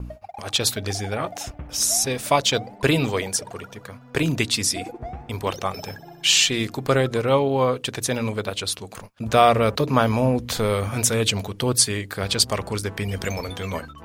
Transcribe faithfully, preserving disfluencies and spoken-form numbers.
acestui deziderat se face prin voință politică, prin decizii importante. Și cu părere de rău, cetățenii nu ved acest lucru. Dar tot mai mult înțelegem cu toții că acest parcurs depinde în primul rând de noi.